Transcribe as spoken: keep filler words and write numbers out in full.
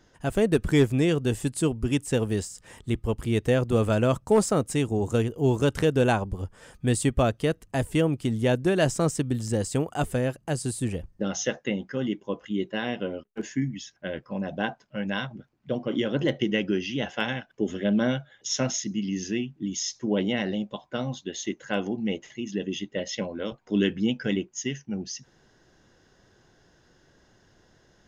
afin de prévenir de futurs bris de service. Les propriétaires doivent alors consentir au, re au retrait de l'arbre. M. Paquette affirme qu'il y a de la sensibilisation à faire à ce sujet. Dans certains cas, les propriétaires euh, refusent euh, qu'on abatte un arbre. Donc, il y aura de la pédagogie à faire pour vraiment sensibiliser les citoyens à l'importance de ces travaux de maîtrise de la végétation-là pour le bien collectif, mais aussi